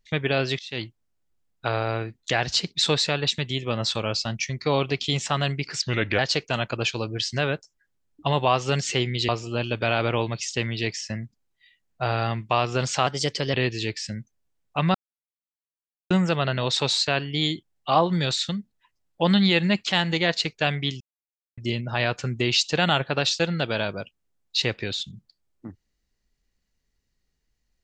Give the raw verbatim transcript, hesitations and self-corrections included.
Ve birazcık şey, e, gerçek bir sosyalleşme değil bana sorarsan. Çünkü oradaki insanların bir kısmıyla gerçekten arkadaş olabilirsin, evet. Ama bazılarını sevmeyeceksin, bazılarıyla beraber olmak istemeyeceksin. E, Bazılarını sadece tolere edeceksin. Ama baktığın zaman hani o sosyalliği almıyorsun. Onun yerine kendi gerçekten bildiğin, hayatını değiştiren arkadaşlarınla beraber şey yapıyorsun.